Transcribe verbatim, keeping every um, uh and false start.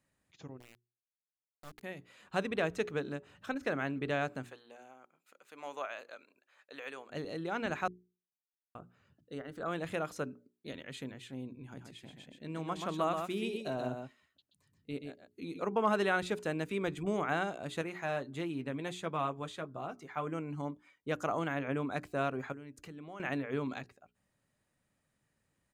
إلكترونية. أوكي، هذه بدايتك بال... خلينا نتكلم عن بداياتنا في ال... في موضوع العلوم. اللي أنا لاحظت يعني في الآونة الأخيرة، أقصد يعني عشرين عشرين نهاية عشرين عشرين، إنه ما شاء الله في آه ربما هذا اللي أنا شفته، أن في مجموعة شريحة جيدة من الشباب والشابات يحاولون أنهم يقرؤون عن العلوم أكثر ويحاولون يتكلمون عن العلوم أكثر.